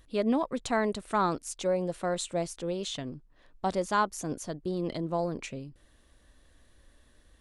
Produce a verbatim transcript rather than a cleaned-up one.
He had not returned to France during the First Restoration, but his absence had been involuntary.